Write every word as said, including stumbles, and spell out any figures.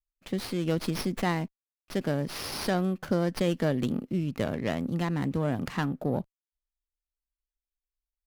就是尤其是在这个生科这个领域的人，应该蛮多人看过